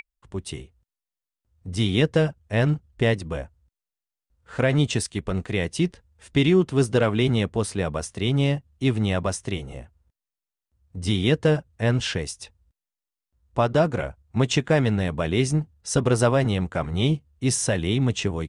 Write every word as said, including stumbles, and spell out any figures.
путей. Диета эн пять бэ. Хронический панкреатит в период выздоровления после обострения и вне обострения. Диета эн шесть. Подагра – мочекаменная болезнь с образованием камней из солей мочевой